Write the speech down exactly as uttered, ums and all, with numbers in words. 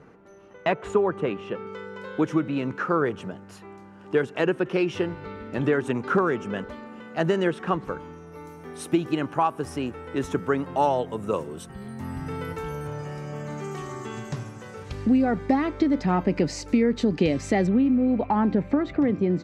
Exhortation, which would be encouragement. There's edification and there's encouragement, and then there's comfort. Speaking in prophecy is to bring all of those. We are back to the topic of spiritual gifts as we move on to First Corinthians